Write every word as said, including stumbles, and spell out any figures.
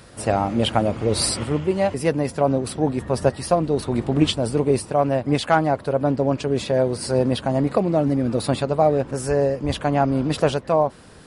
Mieszkania Plus w Lublinie. Z jednej strony usługi w postaci sądu, usługi publiczne, z drugiej strony mieszkania, które będą łączyły się z mieszkaniami komunalnymi, będą sąsiadowały z mieszkaniami. Myślę, że to